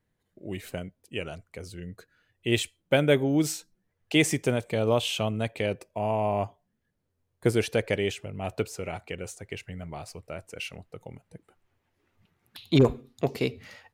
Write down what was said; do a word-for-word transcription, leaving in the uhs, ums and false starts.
újfent jelentkezünk. És Pendegúz, készítened kell lassan neked a közös tekerés, mert már többször rákérdeztek, és még nem válaszoltál egyszer sem ott a kommentekben. Jó, oké. Okay.